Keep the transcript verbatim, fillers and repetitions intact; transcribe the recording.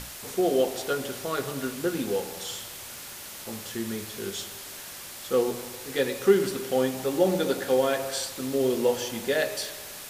four watts down to five hundred milliwatts on two meters. So again, it proves the point, the longer the coax, the more the loss you get.